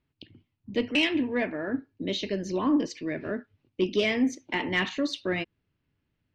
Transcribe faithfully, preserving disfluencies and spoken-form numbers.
The Grand River, Michigan's longest river, begins at Natural Springs